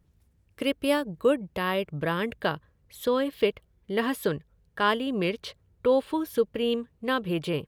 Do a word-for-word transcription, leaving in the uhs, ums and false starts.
कृपया GoodDiet brand का Soyfit लहसुन, काली मिर्च, टोफू सुप्रीम न भेजें।